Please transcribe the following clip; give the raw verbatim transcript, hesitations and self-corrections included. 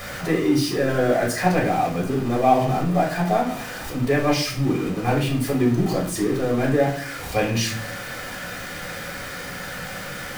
hatte ich äh, als Cutter gearbeitet und da war auch ein anderer Cutter und der war schwul. Und dann habe ich ihm von dem Buch erzählt und dann meinte er, bei den Schwulen